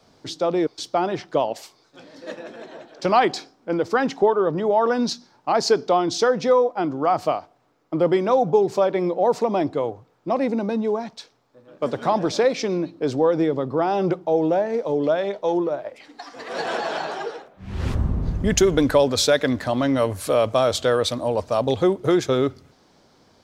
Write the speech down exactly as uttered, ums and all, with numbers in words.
Study of Spanish golf. Tonight, in the French Quarter of New Orleans, I sit down Sergio and Rafa, and there'll be no bullfighting or flamenco, not even a minuet. But the conversation is worthy of a grand ole, ole, ole. You two have been called the second coming of uh, Ballesteros and Olazabal. Who, who's who?